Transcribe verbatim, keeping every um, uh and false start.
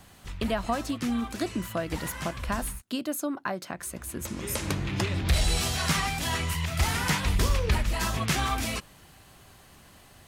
In der heutigen dritten Folge des Podcasts geht es um Alltagssexismus.